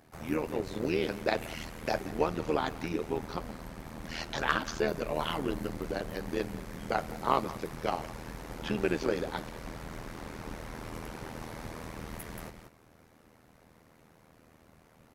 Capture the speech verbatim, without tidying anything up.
You don't know when that that wonderful idea will come. And I've said that, oh, I'll remember that, and then, by the honest to God, two minutes later, I